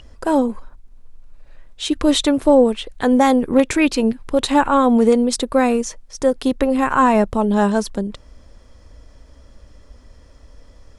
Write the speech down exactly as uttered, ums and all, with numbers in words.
Go." She pushed him forward, and then, retreating, put her arm within Mister Gray's, still keeping her eye upon her husband.